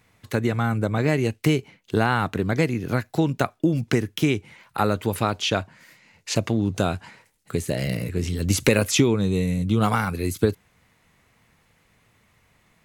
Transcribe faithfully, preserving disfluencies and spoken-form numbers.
di Amanda magari a te la apre, magari racconta un perché alla tua faccia saputa. Questa è così la disperazione de, di una madre.